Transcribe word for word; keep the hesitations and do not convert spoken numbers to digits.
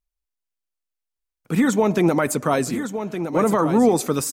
But here's one thing that might surprise you. Here's one thing that might One of our rules for the